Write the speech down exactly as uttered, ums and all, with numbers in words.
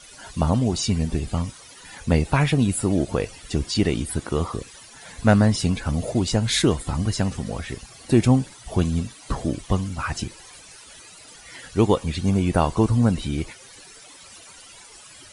盲目信任对方，每发生一次误会就积累一次隔阂，慢慢形成互相设防的相处模式，最终婚姻土崩瓦解。如果你是因为遇到沟通问题